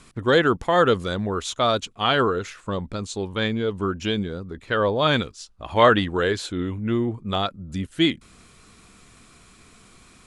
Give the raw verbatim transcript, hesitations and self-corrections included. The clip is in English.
The greater part of them were Scotch-Irish from Pennsylvania, Virginia, the Carolinas, a hardy race who knew not defeat.